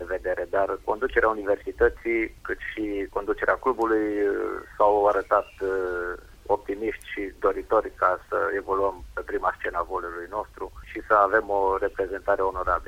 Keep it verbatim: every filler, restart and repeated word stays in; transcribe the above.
de vedere, dar conducerea universității, cât și conducerea clubului s-au arătat optimiști și doritori ca să evoluăm pe prima scenă a voleiului nostru și să avem o reprezentare onorabilă.